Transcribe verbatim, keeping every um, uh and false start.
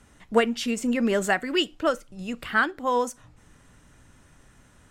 when choosing your meals every week. Plus, you can pause